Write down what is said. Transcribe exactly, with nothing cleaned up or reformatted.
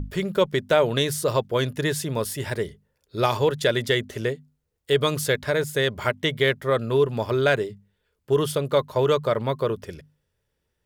ରଫିଙ୍କ ପିତା ଉଣେଇଶ ଶହ ପଇଁତିରିଶି ମସିହାରେ ଲାହୋର ଚାଲିଯାଇଥିଲେ ଏବଂ ସେଠାରେ ସେ ଭାଟି ଗେଟ୍‌ର ନୁର୍ ମହଲ୍ଲାରେ ପୁରୁଷଙ୍କ କ୍ଷୌରକର୍ମ କରୁଥିଲେ ।